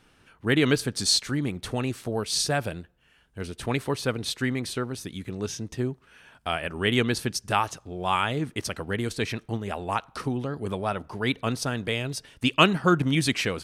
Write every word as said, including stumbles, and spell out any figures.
Radio Misfits is streaming twenty-four seven. There's a twenty-four seven streaming service that you can listen to uh, at radio misfits dot live. It's like a radio station, only a lot cooler, with a lot of great unsigned bands. The Unheard Music Show is